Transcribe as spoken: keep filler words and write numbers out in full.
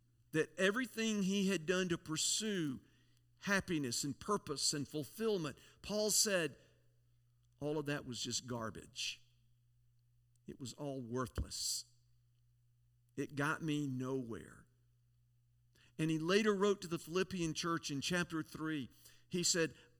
that everything he had done to pursue happiness and purpose and fulfillment, Paul said, all of that was just garbage. It was all worthless. It got me nowhere. And he later wrote to the Philippian church in chapter three, he said,